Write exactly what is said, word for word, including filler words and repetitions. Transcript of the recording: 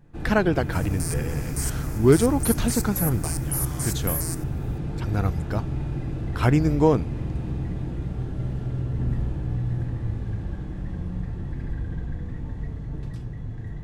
카락을 다 가리는데 왜 저렇게 탈색한 사람이 많냐. 그렇죠. 장난합니까? 가리는 건